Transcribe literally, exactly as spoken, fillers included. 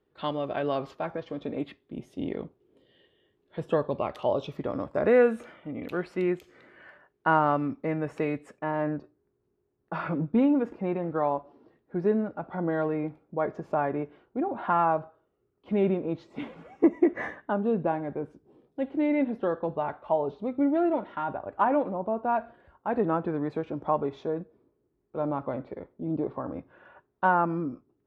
Kamala, I love the fact that she went to an H B C U, historical Black college, if you don't know what that is, in universities um, in the States. And uh, being this Canadian girl who's in a primarily white society, we don't have Canadian H C. I'm just dying at this. Like Canadian historical Black colleges. We, we really don't have that. Like, I don't know about that. I did not do the research and probably should, but I'm not going to. You can do it for me. Um,